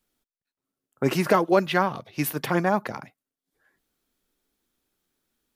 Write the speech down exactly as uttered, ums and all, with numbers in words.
Like, he's got one job. He's the timeout guy.